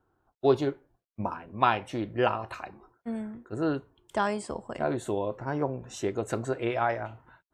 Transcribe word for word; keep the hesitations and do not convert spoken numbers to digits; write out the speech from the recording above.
不会去买卖去拉抬嘛。嗯，可是交易所会，交易所他用写个程式 A I 啊，